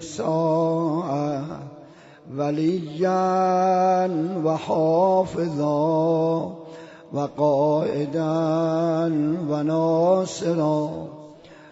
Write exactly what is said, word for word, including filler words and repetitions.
الساعة وليا وحافظا وقائدا وناصرا